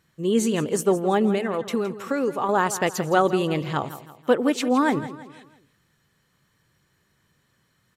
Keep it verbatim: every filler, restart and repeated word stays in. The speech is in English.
Magnesium is the one mineral to improve all aspects of well-being and health. But which one?